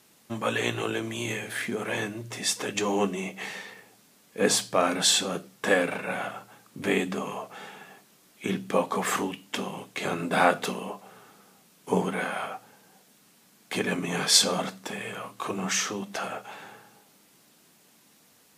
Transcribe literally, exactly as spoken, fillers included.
baleno le mie fiorenti stagioni, e sparso a terra vedo il poco frutto che han dato, ora che la mia sorte ho conosciuta.